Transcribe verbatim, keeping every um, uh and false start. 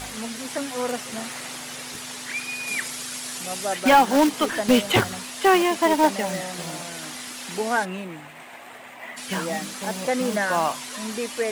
Mag-isang oras na. Mababa. いや、ほんと、めちゃくちゃ癒されますよ、本当に。Buhangin. Ayan. At kanina, hindi pwede